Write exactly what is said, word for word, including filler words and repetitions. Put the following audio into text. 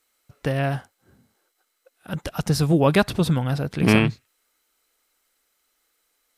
att det, att, att det är så vågat på så många sätt liksom. Mm.